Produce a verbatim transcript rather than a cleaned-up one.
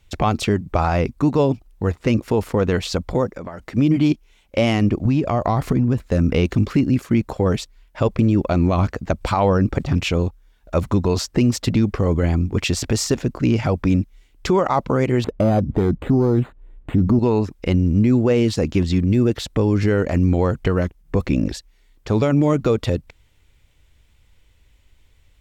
sponsored by Google. We're thankful for their support of our community, and we are offering with them a completely free course helping you unlock the power and potential of Google's Things to Do program, which is specifically helping tour operators add their tours to Google in new ways that gives you new exposure and more direct bookings. To learn more, go to